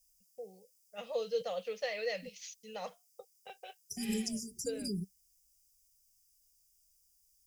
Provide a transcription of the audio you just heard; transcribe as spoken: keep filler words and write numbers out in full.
酷，然后就导致我现在有点被洗脑。对。